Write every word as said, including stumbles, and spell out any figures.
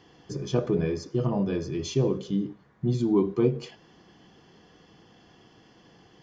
Japonaise, irlandaise et cherokee, Mizuhopek